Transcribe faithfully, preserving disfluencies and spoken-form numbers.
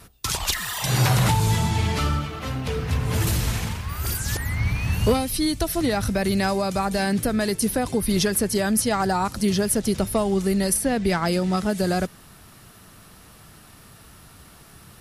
وفي تفصيل أخبارنا، وبعد أن تم الاتفاق في جلسة أمس على عقد جلسة تفاوض سابعة يوم غد الأربعاء